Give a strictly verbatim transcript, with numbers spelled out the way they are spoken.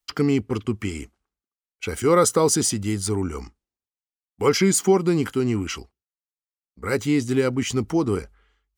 и портупеи. Шофер остался сидеть за рулем. Больше из Форда никто не вышел. Братья ездили обычно подвое,